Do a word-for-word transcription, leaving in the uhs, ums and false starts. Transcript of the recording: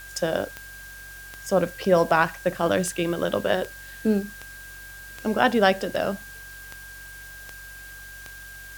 to sort of peel back the color scheme a little bit. Mm. I'm glad you liked it though.